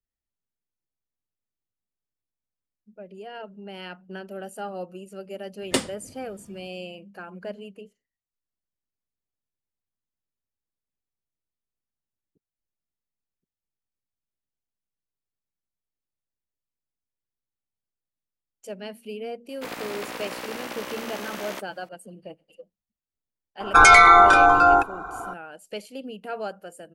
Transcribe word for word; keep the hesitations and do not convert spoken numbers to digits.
बढ़िया। अब मैं अपना थोड़ा सा हॉबीज वगैरह जो इंटरेस्ट है उसमें काम कर रही थी। जब मैं फ्री रहती हूँ तो स्पेशली मैं कुकिंग करना बहुत ज्यादा पसंद करती हूँ। अलग अलग वैरायटी के फूड्स, हाँ, स्पेशली मीठा बहुत पसंद